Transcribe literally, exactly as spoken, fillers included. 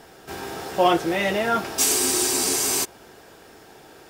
Find some air now.